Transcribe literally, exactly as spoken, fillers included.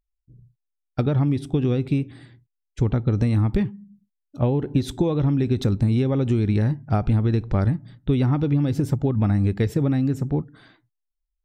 अगर हम इसको जो है कि छोटा कर दें यहाँ पे, और इसको अगर हम लेके चलते हैं, ये वाला जो एरिया है आप यहाँ पे देख पा रहे हैं, तो यहाँ पे भी हम ऐसे सपोर्ट बनाएंगे। कैसे बनाएंगे सपोर्ट?